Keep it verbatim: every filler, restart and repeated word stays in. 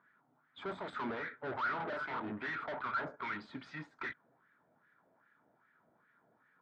Sur son sommet, on voit l'emplacement d'une vieille forteresse dont il subsiste quelques